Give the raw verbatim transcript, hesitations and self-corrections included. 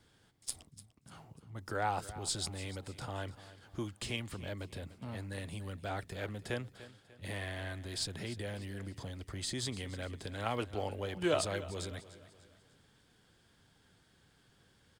McGrath was his name at the time, who came from Edmonton, mm. and then he went back to Edmonton, and they said, hey, Dan, you're going to be playing the preseason game in Edmonton. And I was blown away because yeah. I wasn't –